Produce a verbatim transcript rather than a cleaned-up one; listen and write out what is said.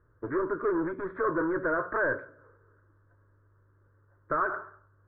Mówią tylko im, idźcie ode mnie teraz precz. Tak?